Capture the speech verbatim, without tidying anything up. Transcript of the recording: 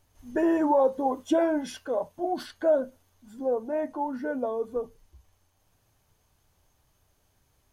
"Była to ciężka puszka z lanego żelaza."